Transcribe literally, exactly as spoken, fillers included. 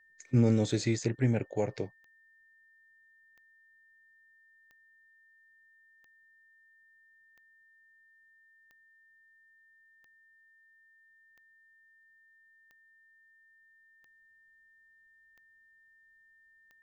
No, no sé si viste el primer cuarto.